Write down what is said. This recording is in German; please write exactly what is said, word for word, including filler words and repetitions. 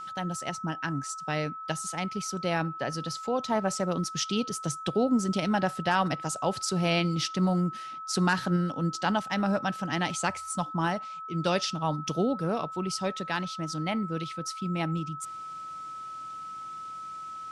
macht einem das erstmal Angst, weil das ist eigentlich so der, also das Vorurteil, was ja bei uns besteht, ist, dass Drogen sind ja immer dafür da, um etwas aufzuhellen, eine Stimmung zu machen und dann auf einmal hört man von einer, ich sage es jetzt nochmal, im deutschen Raum Droge, obwohl ich es heute gar nicht mehr so nennen würde, ich würde es viel mehr Medizin